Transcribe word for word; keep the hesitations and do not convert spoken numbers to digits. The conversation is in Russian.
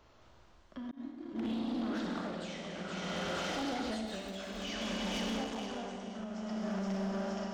Мне не нужно.